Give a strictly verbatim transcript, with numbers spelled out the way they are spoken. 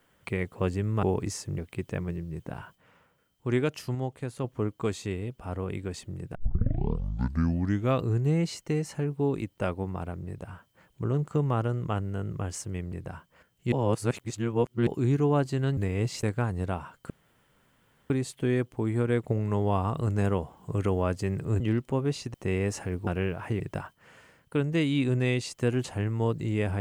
거짓말하고 있음이었기 때문입니다. 우리가 주목해서 볼 것이 바로 이것입니다. 우리가 은혜의 시대에 살고 있다고 말합니다. 물론 그 말은 맞는 말씀입니다. 의로워지는 은혜의 시대가 아니라 그리스도의 보혈의 공로와 은혜로 의로워진 율법의 시대에 살고 하리이다. 그런데 이 은혜의 시대를 잘못 이해하여